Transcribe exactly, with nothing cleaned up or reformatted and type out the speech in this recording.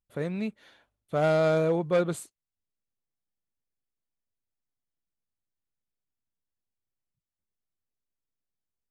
فاهمني؟ ف وب- بس.